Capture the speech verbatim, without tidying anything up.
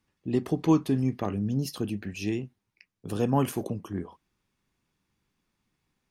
Les propos tenus par le ministre du Budget, vraiment il faut conclure.